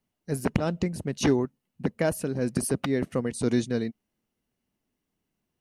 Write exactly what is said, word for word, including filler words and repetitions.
As the plantings matured, the castle has disappeared from its original intention.